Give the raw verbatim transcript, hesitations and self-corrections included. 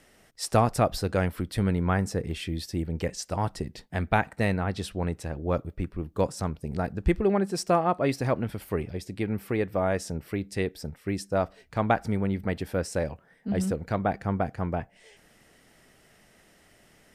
Startups are going through too many mindset issues to even get started. And back then, I just wanted to work with people who've got something. Like the people who wanted to start up, I used to help them for free. I used to give them free advice and free tips and free stuff. Come back to me when you've made your first sale. Mm-hmm. I used to tell them, come back, come back, come back.